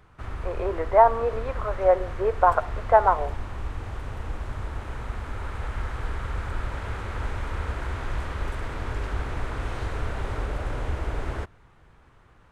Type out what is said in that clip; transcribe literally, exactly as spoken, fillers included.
et est le dernier livre réalisé par Itamaro.